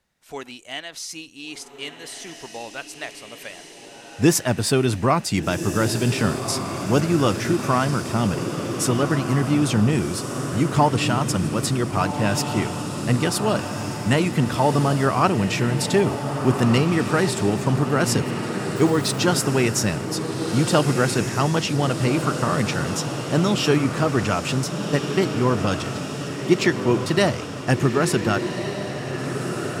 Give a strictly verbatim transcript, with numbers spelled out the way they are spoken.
for the N F C East in the Super Bowl. That's next on The Fan. This episode is brought to you by Progressive Insurance. Whether you love true crime or comedy, celebrity interviews or news, you call the shots on what's in your podcast queue. And guess what? Now you can call them on your auto insurance too with the Name Your Price tool from Progressive. It works just the way it sounds. You tell Progressive how much you want to pay for car insurance, and they'll show you coverage options that fit your budget. Get your quote today at progressive dot com.